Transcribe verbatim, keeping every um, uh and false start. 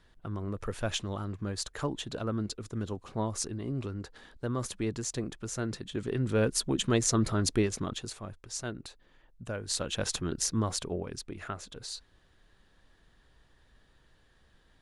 Among the professional and most cultured element of the middle class in England, there must be a distinct percentage of inverts, which may sometimes be as much as five percent, though such estimates must always be hazardous.